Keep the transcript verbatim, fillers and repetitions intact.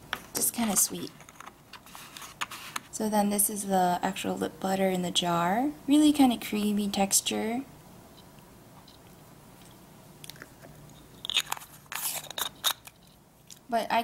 Just kind of sweet. So then this is the actual lip butter in the jar. Really kind of creamy texture. But I